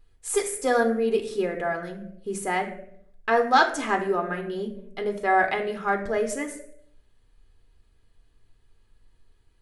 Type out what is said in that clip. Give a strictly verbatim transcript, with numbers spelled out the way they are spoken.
"Sit still and read it here, darling," he said. "I love to have you on my knee, and if there are any hard places,